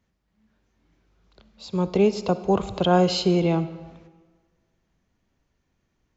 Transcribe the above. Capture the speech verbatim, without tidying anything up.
смотреть топор вторая серия